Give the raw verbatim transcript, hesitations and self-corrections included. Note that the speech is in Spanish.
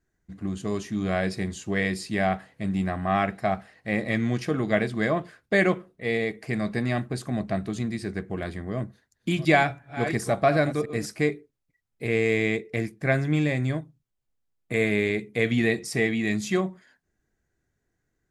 incluso ciudades en Suecia, en Dinamarca, eh, en muchos lugares, weón, pero eh, que no tenían pues como tantos índices de población, weón. Y ya lo que está pasando es que eh, el Transmilenio eh, eviden- se evidenció